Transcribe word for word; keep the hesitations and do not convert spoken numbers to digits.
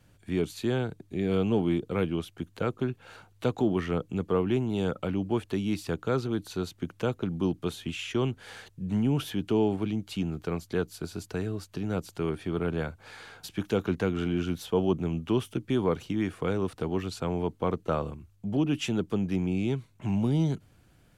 версия, новый радиоспектакль такого же направления «А любовь-то есть». Оказывается, спектакль был посвящен Дню Святого Валентина. Трансляция состоялась тринадцатого февраля. Спектакль также лежит в свободном доступе в архиве файлов того же самого портала. Будучи на пандемии, мы